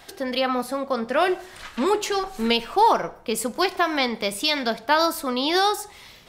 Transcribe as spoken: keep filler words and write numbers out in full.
tendríamos un control mucho mejor, que supuestamente siendo Estados Unidos